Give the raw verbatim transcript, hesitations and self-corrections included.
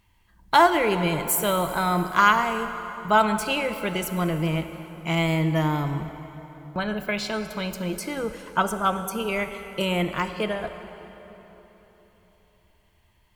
Other events. So um, I volunteered for this one event, and um, one of the first shows of twenty twenty-two, I was a volunteer, and I hit up